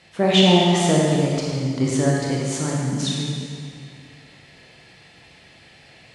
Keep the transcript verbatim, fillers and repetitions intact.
Fresh air circulated in deserted silence room.